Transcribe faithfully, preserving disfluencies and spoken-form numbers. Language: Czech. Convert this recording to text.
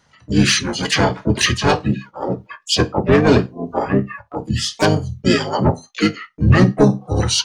Již na začátku třicátých let se objevily úvahy o výstavbě lanovky nebo horské